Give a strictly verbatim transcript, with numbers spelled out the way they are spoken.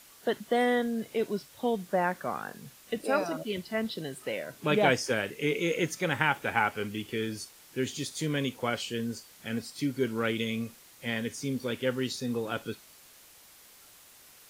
but then it was pulled back on. It sounds yeah. like the intention is there. Like yes. I said, it, it, it's going to have to happen because there's just too many questions, and it's too good writing, and it seems like every single episode